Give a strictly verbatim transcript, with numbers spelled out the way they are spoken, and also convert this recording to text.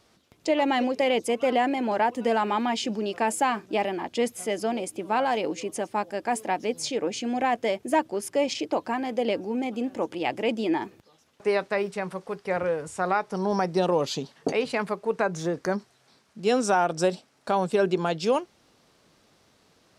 Cele mai multe rețete le-a memorat de la mama și bunica sa, iar în acest sezon estival a reușit să facă castraveți și roșii murate, zacuscă și tocană de legume din propria grădină. Iată, aici am făcut chiar salată numai din roșii. Aici am făcut adjică din zarzări, ca un fel de magion.